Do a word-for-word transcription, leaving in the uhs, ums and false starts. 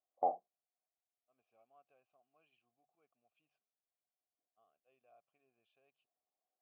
Oh. Non mais c'est vraiment intéressant. Moi j'y joue beaucoup avec mon fils. Hein, là il a appris les échecs.